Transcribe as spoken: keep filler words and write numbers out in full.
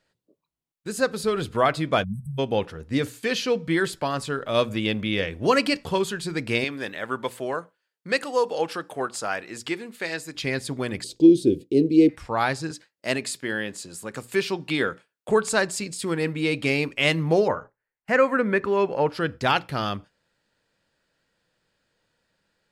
This episode is brought to you by Michelob Ultra, the official beer sponsor of the N B A. Want to get closer to the game than ever before? Michelob Ultra Courtside is giving fans the chance to win exclusive N B A prizes and experiences like official gear, courtside seats to an N B A game, and more. Head over to Michelob Ultra dot com